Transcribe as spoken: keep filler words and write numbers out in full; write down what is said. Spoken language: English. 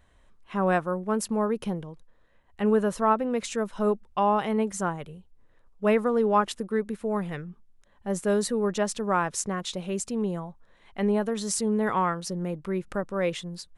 However, once more rekindled, and with a throbbing mixture of hope, awe, and anxiety, Waverley watched the group before him, as those who were just arrived snatched a hasty meal, and the others assumed their arms and made brief preparations